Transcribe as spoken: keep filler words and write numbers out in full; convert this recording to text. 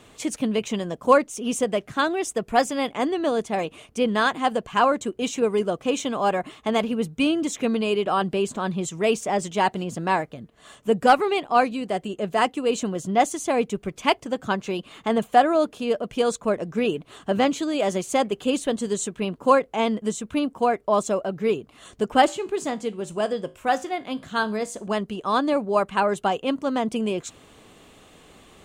His conviction in the courts, he said that Congress, the president, and the military did not have the power to issue a relocation order and that he was being discriminated on based on his race as a Japanese American. The government argued that the evacuation was necessary to protect the country, and the Federal Appeals Court agreed. Eventually, as I said, the case went to the Supreme Court, and the Supreme Court also agreed. The question presented was whether the president and Congress went beyond their war powers by implementing the ex-